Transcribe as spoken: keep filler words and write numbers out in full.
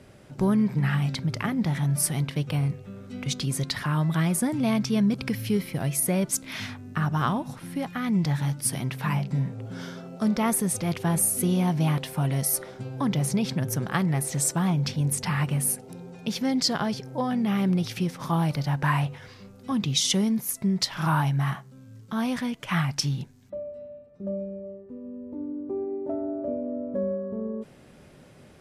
Verbundenheit mit anderen zu entwickeln. Durch diese Traumreise lernt ihr Mitgefühl für euch selbst, aber auch für andere zu entfalten. Und das ist etwas sehr Wertvolles und das nicht nur zum Anlass des Valentinstages. Ich wünsche euch unheimlich viel Freude dabei und die schönsten Träume. Eure Kathi.